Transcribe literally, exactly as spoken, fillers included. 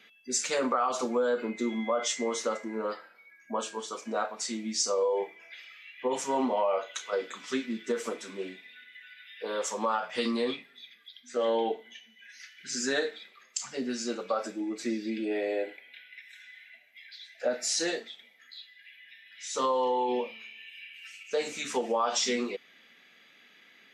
this can browse the web and do much more stuff than uh, much more stuff than Apple T V. So both of them are like completely different to me, uh, for my opinion. So this is it. I think this is it about the Google T V, and that's it. So thank you for watching.